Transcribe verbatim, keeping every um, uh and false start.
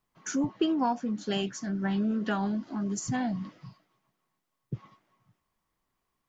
drooping off in flakes and raining down on the sand.